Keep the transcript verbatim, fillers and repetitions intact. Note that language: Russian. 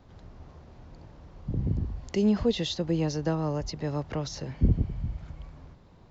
ты не хочешь чтобы я задавала тебе вопросы